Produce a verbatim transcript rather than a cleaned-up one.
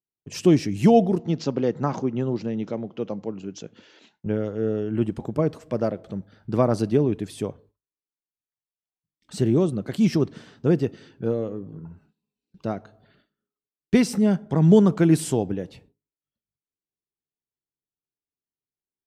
Что еще? Йогуртница, блядь, нахуй ненужная никому, кто там пользуется. Люди покупают их в подарок, потом два раза делают и все. Серьезно? Какие еще вот... Давайте... Э, так. Песня про моноколесо, блядь.